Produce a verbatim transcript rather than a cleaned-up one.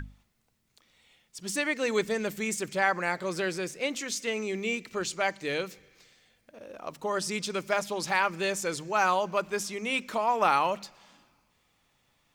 Specifically within the Feast of Tabernacles, there's this interesting, unique perspective. Uh, of course, each of the festivals have this as well, but this unique call out